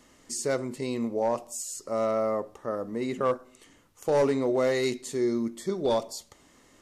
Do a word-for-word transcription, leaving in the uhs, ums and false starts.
seventeen watts uh, per meter, falling away to two watts